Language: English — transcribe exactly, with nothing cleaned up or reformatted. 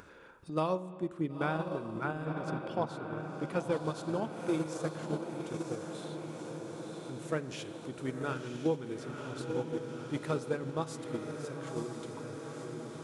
Love between man and man is impossible because there must not be sexual intercourse. And friendship between man and woman is impossible because there must be sexual intercourse.